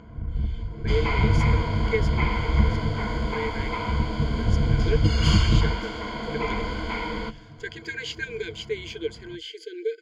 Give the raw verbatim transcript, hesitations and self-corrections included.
자, 김태훈의 시대음감, 시대 이슈들 새로운 시선과